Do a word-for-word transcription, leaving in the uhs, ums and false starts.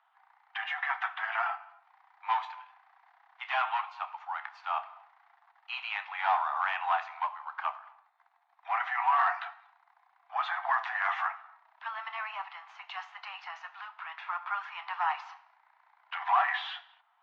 Did you get the data? Most of it. He downloaded some before I could stop him. Edie and Liara are analyzing what we recovered. What have you learned? Was it worth the effort? Preliminary evidence suggests the data is a blueprint for a Prothean device. Device?